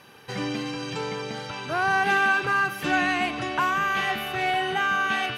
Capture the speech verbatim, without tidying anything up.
But I'm afraid I feel like